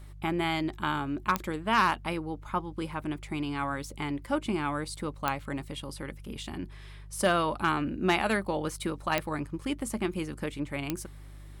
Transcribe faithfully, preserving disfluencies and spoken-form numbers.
And then um, after that, I will probably have enough training hours and coaching hours to apply for an official certification. So um, my other goal was to apply for and complete the second phase of coaching training. So